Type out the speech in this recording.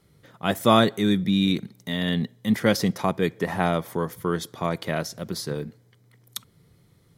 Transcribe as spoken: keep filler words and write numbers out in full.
I thought it would be an interesting topic to have for a first podcast episode.